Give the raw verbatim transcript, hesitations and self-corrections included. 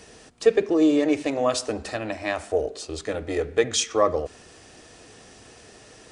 Typically, anything less than ten and a half volts is going to be a big struggle.